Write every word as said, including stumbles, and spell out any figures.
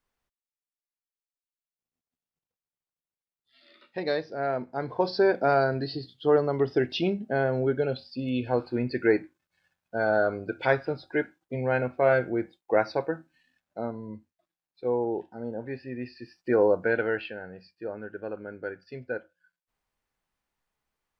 Hey guys, um, I'm Jose and this is tutorial number thirteen, and we're going to see how to integrate um, the Python script in Rhino five with Grasshopper. Um, so, I mean, obviously this is still a beta version and it's still under development, but it seems that